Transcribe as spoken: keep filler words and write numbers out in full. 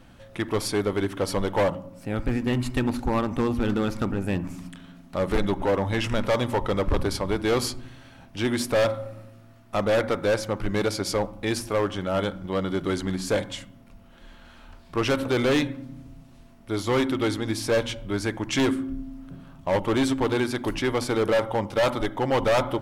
Que proceda a verificação de quórum. Senhor presidente, temos quórum, todos os vereadores estão presentes. Havendo o quórum regimentado, invocando a proteção de Deus, digo estar aberta a décima primeira sessão extraordinária do ano de dois mil e sete. Projeto de Lei dezoito barra dois mil e sete do Executivo. Autoriza o Poder Executivo a celebrar contrato de comodato